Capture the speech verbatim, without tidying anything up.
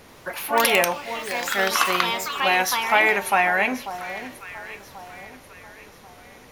for you. Here's the last fire to firing.